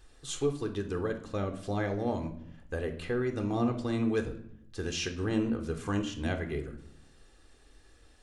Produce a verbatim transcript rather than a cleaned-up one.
Swiftly did the Red Cloud fly along, that it carried the monoplane with it, to the chagrin of the French navigator.